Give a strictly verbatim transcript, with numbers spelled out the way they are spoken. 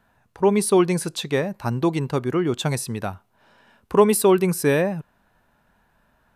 프로미스홀딩스 측에 단독 인터뷰를 요청했습니다. 프로미스홀딩스의